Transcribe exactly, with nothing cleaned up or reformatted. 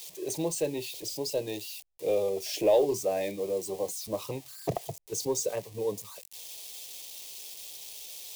es muss ja nicht, es muss ja nicht äh, schlau sein oder sowas machen. Es muss ja einfach nur unterhalten.